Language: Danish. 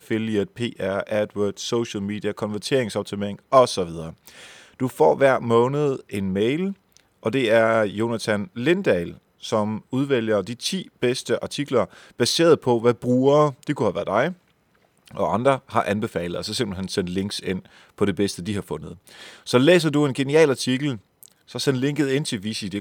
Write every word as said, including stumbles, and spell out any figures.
affiliate, P R, AdWords, social media, konverteringsoptimering osv. Du får hver måned en mail, og det er Jonathan Lindahl, som udvælger de ti bedste artikler, baseret på, hvad brugere, det kunne have været dig, og andre har anbefalet, og så simpelthen sendt links ind på det bedste, de har fundet. Så læser du en genial artikel, så send linket ind til Visit